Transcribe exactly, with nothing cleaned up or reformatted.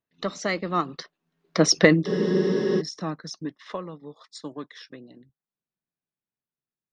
Doch sei gewarnt, das Pendel eines Tages mit voller Wucht zurückschwingen.